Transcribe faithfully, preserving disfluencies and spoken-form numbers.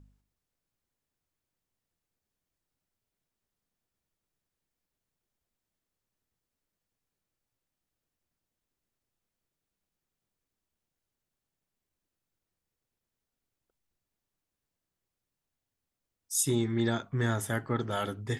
Sí, mira, me hace acordar de